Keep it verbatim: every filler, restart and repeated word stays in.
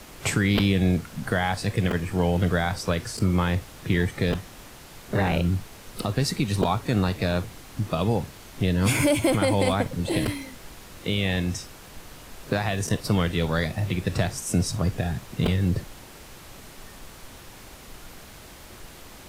tree and grass. I could never just roll in the grass like some of my peers could. Right. Um, I was basically just locked in like a bubble, you know, my whole life. I'm just kidding. And I had a similar deal where I had to get the tests and stuff like that. And